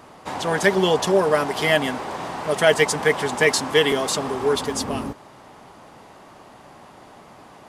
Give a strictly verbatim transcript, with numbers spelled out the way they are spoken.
So we're going to take a little tour around the canyon. I'll try to take some pictures and take some video of some of the worst hit spots.